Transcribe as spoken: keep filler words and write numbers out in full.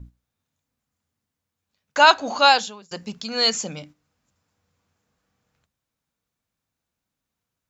Как ухаживать за пекинесами?